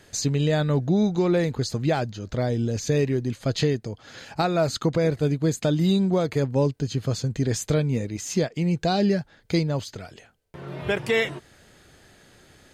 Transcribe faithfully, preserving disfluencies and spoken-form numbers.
Massimiliano Gugole in questo viaggio tra il serio ed il faceto alla scoperta di questa lingua che a volte ci fa sentire stranieri sia in Italia che in Australia. Perché